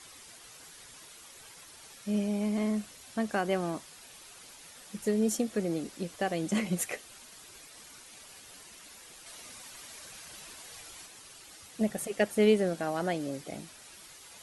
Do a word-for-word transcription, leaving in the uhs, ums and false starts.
へえ、なんかでも、普通にシンプルに言ったらいいんじゃないですか。なんか生活リズムが合わないね、みたいな。